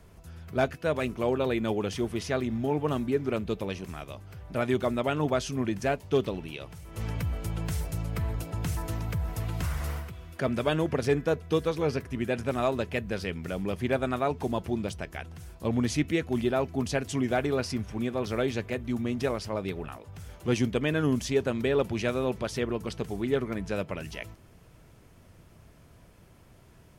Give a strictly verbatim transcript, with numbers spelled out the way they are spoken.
L'acte va incloure la inauguració oficial i molt bon ambient durant tota la jornada. Ràdio Campdevànol va sonoritzar tot el dia. Campdevànol presenta totes les activitats de Nadal d'aquest desembre, amb la Fira de Nadal com a punt destacat. El municipi acollirà el concert solidari i la Simfonia dels Herois aquest diumenge a la Sala Diagonal. L'Ajuntament anuncia també la pujada del pessebre al Costa Pobilla organitzada per el G E C.